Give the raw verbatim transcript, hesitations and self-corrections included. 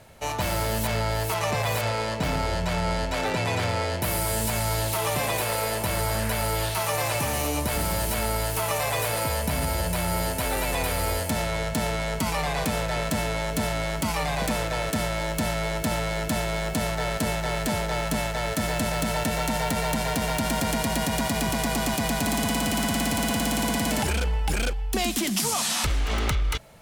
Make it drop.